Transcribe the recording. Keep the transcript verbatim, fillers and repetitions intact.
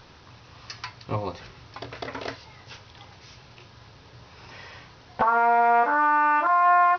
Вот.